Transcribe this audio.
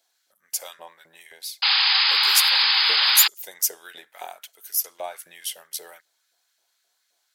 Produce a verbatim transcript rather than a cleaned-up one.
and turn on the news, at this point you realise that things are really bad because the live newsrooms are empty.